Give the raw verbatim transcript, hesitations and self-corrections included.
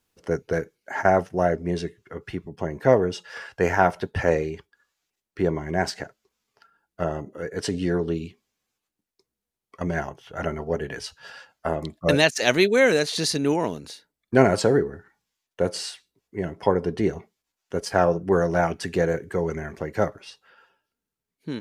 that that have live music of people playing covers, they have to pay P M I and ASCAP. Um, it's a yearly amount. I don't know what it is. Um, and that's everywhere? That's just in New Orleans? No, no, it's everywhere. That's, you know, part of the deal. That's how we're allowed to get it, go in there and play covers. Hmm.